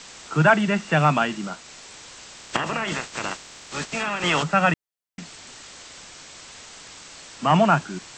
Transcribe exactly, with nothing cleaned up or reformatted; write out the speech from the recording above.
下り列車が参ります。危ないですから、内側にお下がり。まもなく、